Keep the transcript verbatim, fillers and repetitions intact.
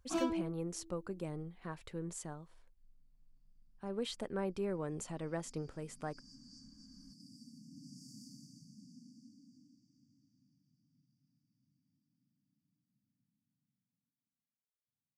His companion spoke again, half to himself. I wish that my dear ones had a resting place like...